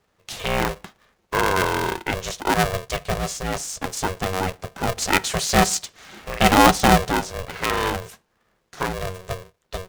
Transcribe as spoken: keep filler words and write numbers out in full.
camp, uh, and just utter ridiculousness of something like The Pope's Exorcist. It also doesn't have kind of the, the